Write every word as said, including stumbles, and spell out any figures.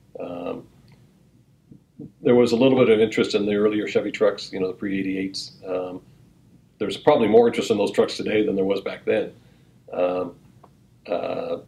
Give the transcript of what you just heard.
Um, there was a little bit of interest in the earlier Chevy trucks, you know, the pre eighty-eights. Um, there's probably more interest in those trucks today than there was back then. Um, uh,